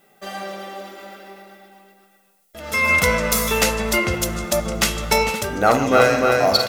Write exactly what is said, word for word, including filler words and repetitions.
நம்ம